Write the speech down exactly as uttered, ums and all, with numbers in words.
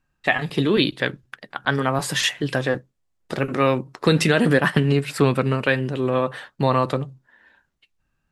Cioè, anche lui, cioè, hanno una vasta scelta, cioè, potrebbero continuare per anni, presumo, per non renderlo monotono.